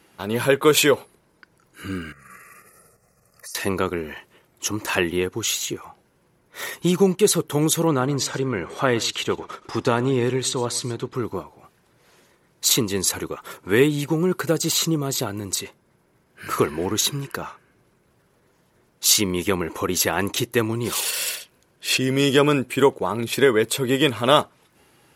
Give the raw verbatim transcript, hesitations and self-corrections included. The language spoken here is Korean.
아니할 것이오. 음, 생각을 좀 달리 해보시지요. 이공께서 동서로 나뉜 사림을 화해시키려고 부단히 애를 써왔음에도 불구하고 신진사류가 왜 이공을 그다지 신임하지 않는지 그걸 모르십니까? 심의겸을 버리지 않기 때문이요. 심의겸은 비록 왕실의 외척이긴 하나